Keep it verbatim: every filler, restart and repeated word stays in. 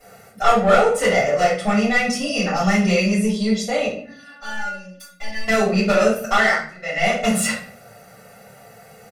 our world today. Like twenty nineteen, online dating is a huge thing. Um, and I know we both are active in it. And so